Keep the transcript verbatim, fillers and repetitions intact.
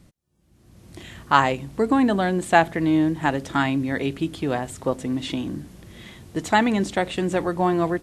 Hi, we're going to learn this afternoon how to time your A P Q S quilting machine. The timing instructions that we're going over